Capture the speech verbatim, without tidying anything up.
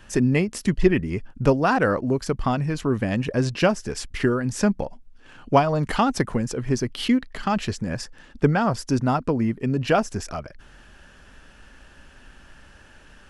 Its innate stupidity, the latter looks upon his revenge as justice, pure and simple, while in consequence of his acute consciousness, the mouse does not believe in the justice of it.